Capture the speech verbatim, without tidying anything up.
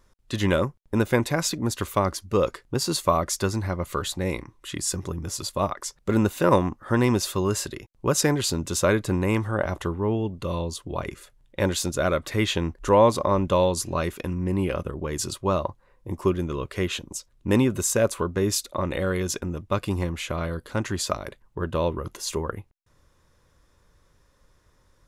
Did you know? In the Fantastic Mister Fox book, Missus Fox doesn't have a first name. She's simply Missus Fox. But in the film, her name is Felicity. Wes Anderson decided to name her after Roald Dahl's wife. Anderson's adaptation draws on Dahl's life in many other ways as well, including the locations. Many of the sets were based on areas in the Buckinghamshire countryside where Dahl wrote the story.